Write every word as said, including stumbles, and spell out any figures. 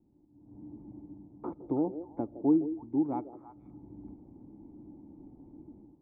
Кто такой дурак?